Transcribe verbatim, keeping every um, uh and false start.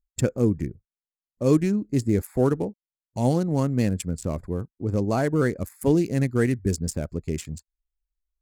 to Odoo. Odoo is the affordable, all-in-one management software with a library of fully integrated business applications.